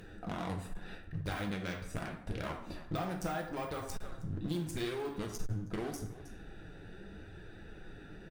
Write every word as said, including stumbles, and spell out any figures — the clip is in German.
auf deine Webseite. Ja. Lange Zeit war das in S E O das große